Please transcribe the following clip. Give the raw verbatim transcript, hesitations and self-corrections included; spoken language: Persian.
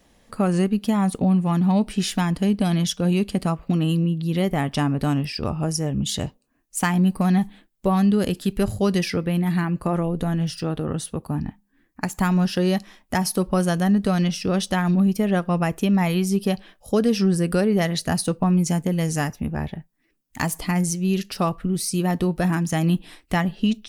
کاذبی که از عنوانها و پیشوندهای دانشگاهی و کتابخونه‌ای میگیره در جمع دانشجوها حاضر میشه. سعی میکنه باند و اکیپ خودش رو بین همکارا و دانشجوها درست بکنه. از تماشای دست و پا زدن دانشجوهاش در محیط رقابتی مریضی که خودش روزگاری درش دست و پا میزده لذت میبره. از تزویر، چاپلوسی و دو به همزنی در هیچ